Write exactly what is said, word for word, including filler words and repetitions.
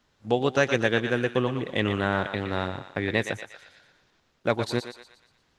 Bogotá, que es la capital de Colombia, en una, en una avioneta. La cuestión